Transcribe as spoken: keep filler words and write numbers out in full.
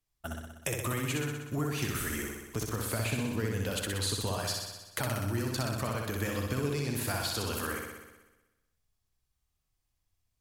At Grainger, we're here for you with professional-grade industrial supplies. Count on real-time product availability and fast delivery.